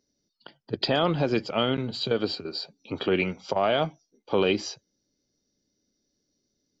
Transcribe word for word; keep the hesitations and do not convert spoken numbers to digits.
The town has its own services, including fire, police